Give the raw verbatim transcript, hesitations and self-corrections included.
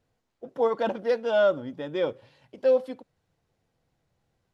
o porco era vegano, entendeu? Então eu fico